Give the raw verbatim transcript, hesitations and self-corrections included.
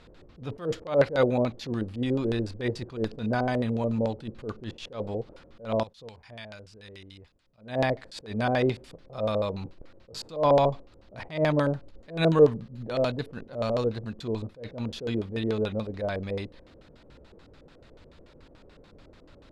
The first product I want to review is basically it's a nine in one multi-purpose shovel that also has a an axe, a knife, um, a saw, a hammer, and a number of uh, different uh, other different tools. In fact, I'm going to show you a video that another guy made.